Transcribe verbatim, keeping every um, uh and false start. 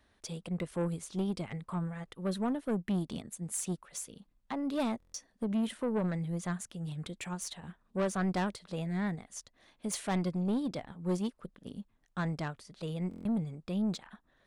taken before his leader and comrade was one of obedience and secrecy. And yet, the beautiful woman who was asking him to trust her was undoubtedly in earnest. His friend and leader was equally, undoubtedly, in imminent danger.